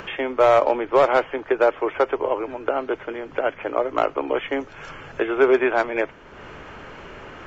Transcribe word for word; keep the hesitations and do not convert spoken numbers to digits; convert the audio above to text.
و امیدوار هستیم که در فرصت باقی موندن بتونیم در کنار مردم باشیم. اجازه بدید همین